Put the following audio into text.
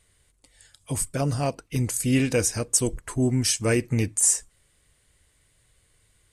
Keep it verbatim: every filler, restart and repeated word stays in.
Auf Bernhard entfiel das Herzogtum Schweidnitz.